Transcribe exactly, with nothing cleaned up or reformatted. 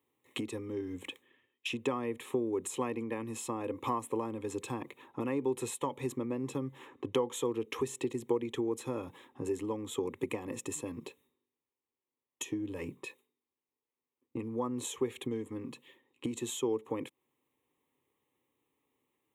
Geeta moved. She dived forward, sliding down his side and past the line of his attack. Unable to stop his momentum, the dog soldier twisted his body towards her as his longsword began its descent. Too late. In one swift movement, Geeta's sword point